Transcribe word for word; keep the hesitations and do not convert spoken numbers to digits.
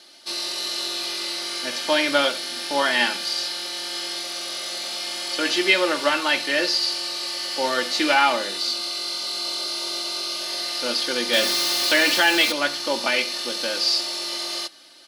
It's pulling about four amps. So it should be able to run like this for two hours. So it's really good. So I'm going to try and make an electrical bike with this.